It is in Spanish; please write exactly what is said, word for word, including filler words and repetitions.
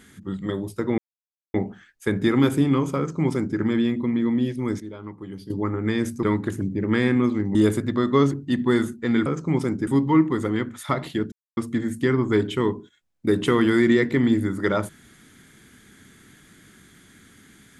pues me gusta como, como sentirme así, ¿no? ¿Sabes? Como sentirme bien conmigo mismo, decir, ah, no, pues yo soy bueno en esto, tengo que sentir menos, me- y ese tipo de cosas. Y pues en el, ¿sabes? Como sentir fútbol, pues a mí me pasaba que yo tenía los pies izquierdos, de hecho, de hecho yo diría que mis desgracias